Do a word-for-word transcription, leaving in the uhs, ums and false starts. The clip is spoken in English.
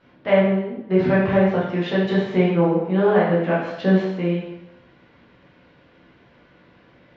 ten different kinds of tuition just say no, you know, like the drugs just say